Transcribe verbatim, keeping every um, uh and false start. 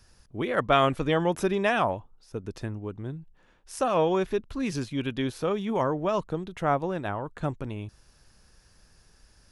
"We are bound for the Emerald City now," said the Tin Woodman. "So, if it pleases you to do so, you are welcome to travel in our company."